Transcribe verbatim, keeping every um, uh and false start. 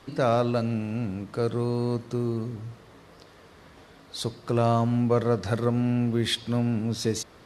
తాలంకరోతు శుక్లాంబరధరం విష్ణుం శశి